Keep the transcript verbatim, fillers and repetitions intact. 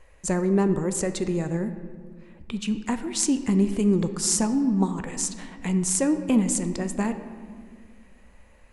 Zarimember said to the other, "Did you ever see anything look so modest and so innocent as that